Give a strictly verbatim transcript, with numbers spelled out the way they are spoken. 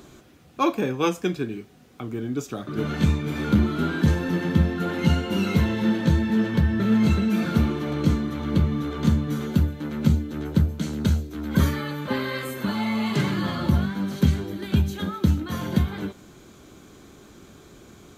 Okay, let's continue. I'm getting distracted.